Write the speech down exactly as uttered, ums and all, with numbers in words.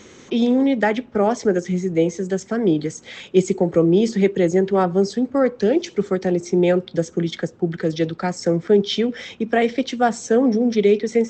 e em unidade próxima das residências das famílias. Esse compromisso representa um avanço importante para o fortalecimento das políticas públicas de educação infantil e para a efetivação de um direito essencial